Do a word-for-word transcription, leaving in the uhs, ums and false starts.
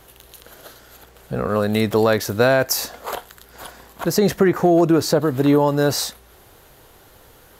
I don't really need the legs of that. This thing's pretty cool. We'll do a separate video on this.